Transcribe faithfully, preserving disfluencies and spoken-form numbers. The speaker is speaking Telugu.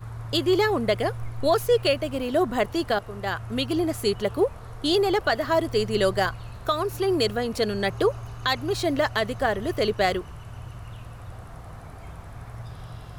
ఇదిలా ఉండగా, ఓసీ కేటగిరీలో భర్తీ కాకుండా మిగిలిన సీట్లకు ఈ నెల పదహారు తేదీలోగా కౌన్సెలింగ్ నిర్వహించనున్నట్టు అడ్మిషన్ల అధికారులు తెలిపారు.